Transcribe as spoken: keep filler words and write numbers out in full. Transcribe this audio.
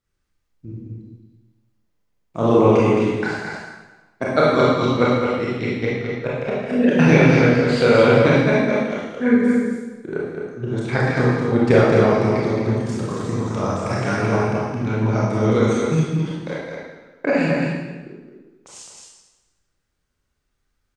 الله الوكيل. الله الوكيل. بتتحكم وانت قاعدة لوحدك كده ممكن تفتكرتي نقطة تضحكي عليها من غير ما حد